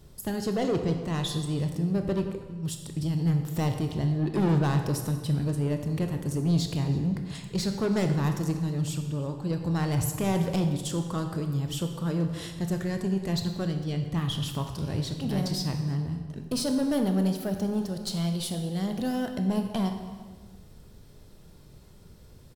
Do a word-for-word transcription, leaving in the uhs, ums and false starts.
Aztán, hogyha belép egy társ az életünkbe, pedig most ugye nem feltétlenül ő változtatja meg az életünket, hát azért mi is kellünk, és akkor megváltozik nagyon sok dolog, hogy akkor már lesz kedv, együtt sokkal könnyebb, sokkal jobb. Tehát a kreativitásnak van egy ilyen társas faktora is a kíváncsiság mellett. És ebben benne van egyfajta nyitottság is a világra, meg el